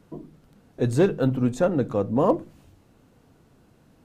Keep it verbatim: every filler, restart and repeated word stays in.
Այդ ձեր ընտրության նկատմամբ